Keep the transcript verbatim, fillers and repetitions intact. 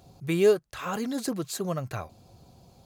बेयो थारैनो जोबोद सोमोनांथाव!